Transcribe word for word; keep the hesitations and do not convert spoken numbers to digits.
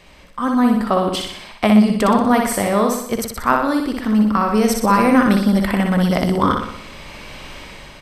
online coach and you don't like sales, it's probably becoming obvious why you're not making the kind of money that you want.